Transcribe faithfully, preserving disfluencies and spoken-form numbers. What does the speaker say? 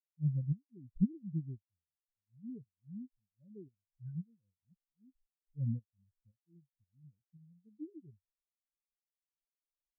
evidently two individuals, one with one and the other with a candle or rectangle, were making a circle examination of the building.